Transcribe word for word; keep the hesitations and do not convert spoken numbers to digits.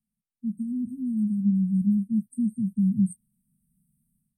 A dwi'n meddwl bod